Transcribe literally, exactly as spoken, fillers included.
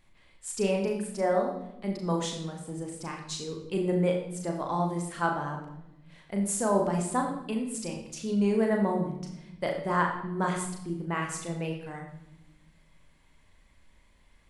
Standing still and motionless as a statue in the midst of all this hubbub. And so, by some instinct, he knew in a moment that that must be the master maker.